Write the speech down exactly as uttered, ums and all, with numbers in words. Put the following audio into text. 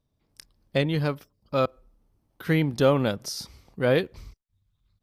And you have uh, cream donuts, right?